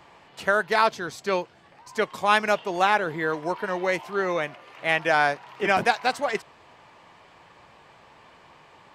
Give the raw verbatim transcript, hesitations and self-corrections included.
Tara Goucher still still climbing up the ladder here, working her way through, and and uh, you know that that's why it's